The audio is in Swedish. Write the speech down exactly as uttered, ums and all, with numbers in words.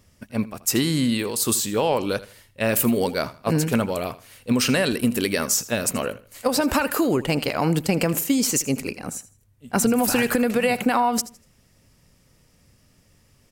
empati och social eh, förmåga att mm. kunna vara emotionell intelligens eh, snarare. Och sen parkour tänker jag, om du tänker om fysisk intelligens. Alltså då måste Verkligen. du kunna beräkna av